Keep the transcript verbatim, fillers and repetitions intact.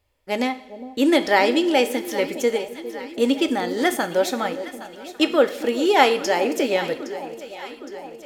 മകന് ഇന്ന് driving licence ലഭിച്ചതിൽ എനിക്ക് നല്ല സന്തോഷമായി. ഇപ്പോൾ ഫ്രീ ആയി ഡ്രൈവ് ചെയ്യാൻ പറ്റും.